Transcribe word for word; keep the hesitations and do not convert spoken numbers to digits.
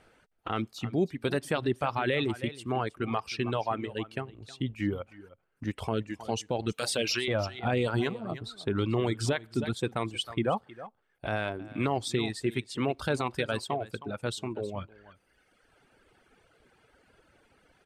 un petit bout, puis peut-être faire des parallèles effectivement avec le marché nord-américain aussi du, du, tra du transport de passagers aériens, parce que c'est le nom exact de cette industrie-là. Euh, non, c'est effectivement très intéressant en fait la façon dont... Euh,